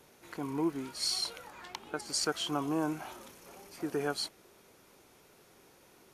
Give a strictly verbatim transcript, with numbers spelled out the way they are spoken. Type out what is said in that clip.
Okay, movies. That's the section I'm in. See if they have some